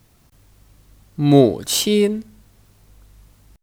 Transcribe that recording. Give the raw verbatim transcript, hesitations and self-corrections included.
母亲